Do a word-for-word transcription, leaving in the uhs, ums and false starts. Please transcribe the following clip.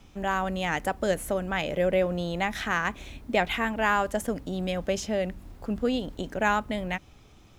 เราเนี่ยจะเปิดโซนใหม่เร็วๆนี้นะคะเดี๋ยวทางเราจะส่งอีเมลไปเชิญคุณผู้หญิงอีกรอบนึงนะ